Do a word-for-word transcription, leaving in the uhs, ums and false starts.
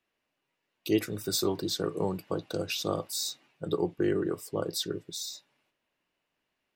Catering facilities are owned by Tash Sats and the Oberoi Flight Service.